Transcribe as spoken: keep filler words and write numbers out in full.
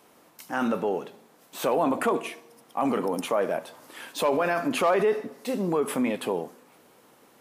and the board. So I'm a coach. I'm going to go and try that. So I went out and tried it. It didn't work for me at all.